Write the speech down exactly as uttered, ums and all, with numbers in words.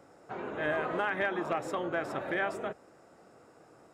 é, na realização dessa festa.